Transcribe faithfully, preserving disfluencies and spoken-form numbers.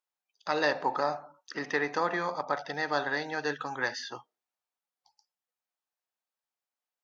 All'epoca, il territorio apparteneva al Regno del Congresso.